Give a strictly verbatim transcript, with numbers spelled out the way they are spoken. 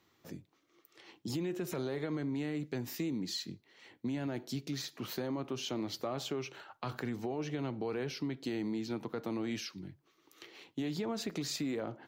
Γίνεται, θα λέγαμε, μια υπενθύμηση, μια ανακύκληση του θέματος της Αναστάσεως, ακριβώς για να μπορέσουμε και εμείς να το κατανοήσουμε. Η Αγία μας Εκκλησία